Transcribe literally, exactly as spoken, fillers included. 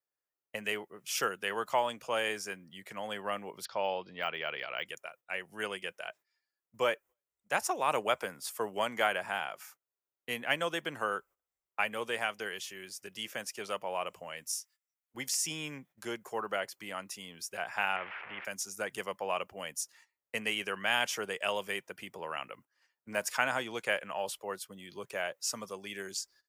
and they were sure they were calling plays, and you can only run what was called, and yada yada yada. I get that. I really get that. But that's a lot of weapons for one guy to have. And I know they've been hurt. I know they have their issues. The defense gives up a lot of points. We've seen good quarterbacks be on teams that have defenses that give up a lot of points, and they either match or they elevate the people around them. And that's kind of how you look at in all sports when you look at some of the leaders